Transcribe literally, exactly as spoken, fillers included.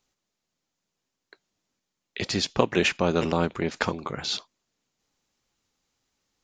It is published by the Library of Congress.